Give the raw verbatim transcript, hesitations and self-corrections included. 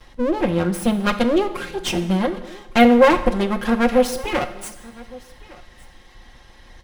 Miriam seemed like a new creature then, and rapidly recovered her spirits.